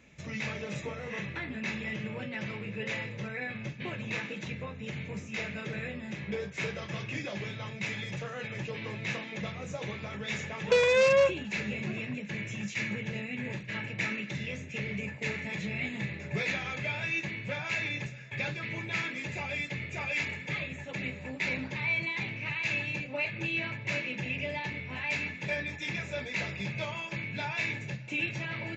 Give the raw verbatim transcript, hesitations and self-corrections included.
I know me alone, I go wiggle like worm. Body I can chip up it, pussy I go burn. Let's say the cocky I will long till it turn. Make you run from Gaza, what the rest I will. Teach me your name, if you teach you will learn. Pocket on me case till the court adjourn. Well, alright, right. Got you put on me tight, tight. Ice up me foot, them I like high. Wet me up with the big long pipe. Anything you say me cocky don't light. Teacher